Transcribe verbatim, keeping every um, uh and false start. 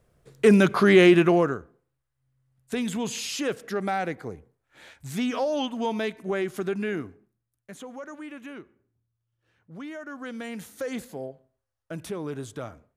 in the created order. Things will shift dramatically. The old will make way for the new. And so what are we to do? We are to remain faithful until it is done.